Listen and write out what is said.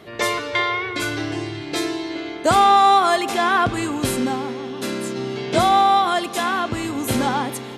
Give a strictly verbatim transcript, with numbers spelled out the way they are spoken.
Только бы узнать, только бы узнать,